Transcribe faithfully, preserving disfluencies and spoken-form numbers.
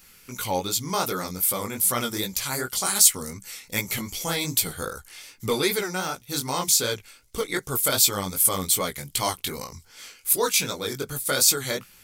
and called his mother on the phone in front of the entire classroom and complained to her. Believe it or not, his mom said, "Put your professor on the phone so I can talk to him." Fortunately, the professor had